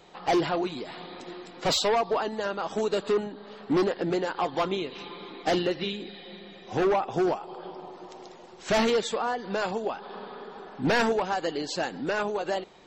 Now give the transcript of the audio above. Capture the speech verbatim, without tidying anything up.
الهوية، فالصواب أنها مأخوذة من, من الضمير الذي هو هو، فهي سؤال ما هو ما هو هذا الإنسان، ما هو ذلك